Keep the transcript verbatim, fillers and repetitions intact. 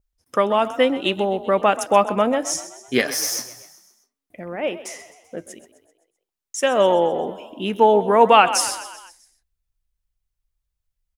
prologue thing? Evil robots walk among us? Yes. All right. Let's see. So, evil robots.